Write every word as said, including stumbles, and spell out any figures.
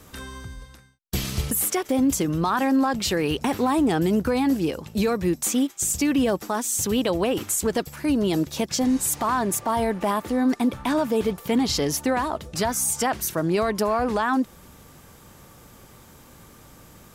Step into modern luxury at Langham in Grandview. Your boutique Studio Plus suite awaits with a premium kitchen, spa-inspired bathroom, and elevated finishes throughout. Just steps from your door, lounge